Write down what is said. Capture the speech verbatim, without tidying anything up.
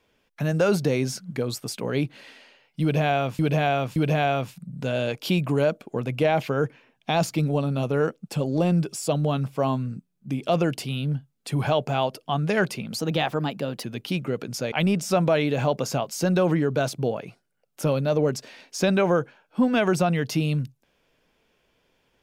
And in those days, goes the story, you would have you would have you would have the key grip or the gaffer asking one another to lend someone from the other team to help out on their team. So the gaffer might go to the key grip and say, I need somebody to help us out. Send over your best boy. So in other words, send over whomever's on your team.